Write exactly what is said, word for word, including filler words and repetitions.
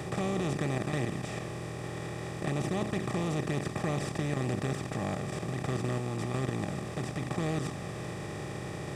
code is going to age. And it's not because it gets crusty on the disk drive, because no one's loading it. It's because